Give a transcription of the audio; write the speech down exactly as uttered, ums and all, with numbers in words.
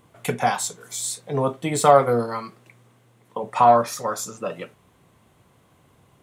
capacitors. And what these are, they're um, little power sources that you